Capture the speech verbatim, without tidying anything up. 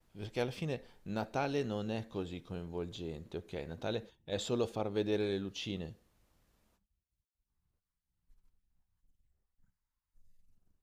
Perché alla fine Natale non è così coinvolgente, ok? Natale è solo far vedere le lucine.